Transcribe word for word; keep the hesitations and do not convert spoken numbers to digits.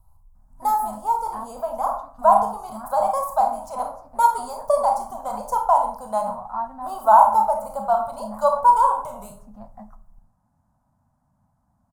నా ఫిర్యాదులు ఏవైనా వాటికి మీరు త్వరగా స్పందించడం నాకు ఎంతో నచ్చుతుందని చెప్పాలనుకున్నాను. మీ వార్తాపత్రిక పంపిణీ గొప్పగా ఉంటుంది.